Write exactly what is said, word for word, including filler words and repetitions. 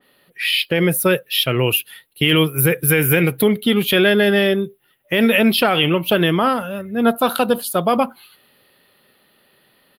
שתים עשרה שלוש, כאילו זה, זה, זה נתון כאילו של אין, אין, אין, אין, אין שערים, לא משנה מה, ננצח אחד אפס סבבה,